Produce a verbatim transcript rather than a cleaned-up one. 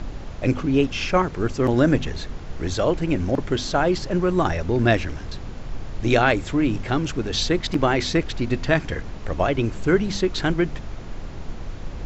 and create sharper thermal images, resulting in more precise and reliable measurements. The i three comes with a sixty by sixty detector, providing thirty-six hundred